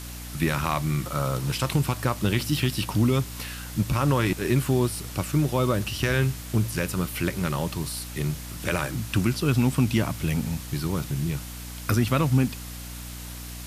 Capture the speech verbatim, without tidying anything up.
Wir haben äh, eine Stadtrundfahrt gehabt, eine richtig, richtig coole. Ein paar neue Infos, Parfümräuber in Kichellen und seltsame Flecken an Autos in Wellheim. Du willst doch jetzt nur von dir ablenken. Wieso? Was mit mir? Also ich war doch mit